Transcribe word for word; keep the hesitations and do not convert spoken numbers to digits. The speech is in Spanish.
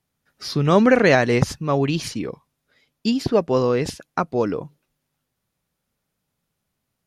Su nombre real es Mauricio, y su apodo es Apolo.